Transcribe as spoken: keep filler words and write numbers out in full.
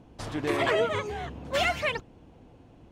Today. We are trying to